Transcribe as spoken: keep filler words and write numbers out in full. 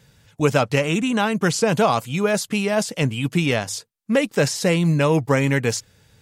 with up to eighty-nine percent off U S P S and U P S. Make the same no-brainer decision.